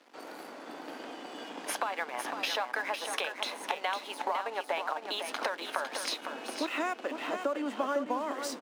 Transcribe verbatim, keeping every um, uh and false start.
Spider-Man, Shocker has escaped, and now he's robbing a bank on East thirty-first. What happened? I thought he was behind bars.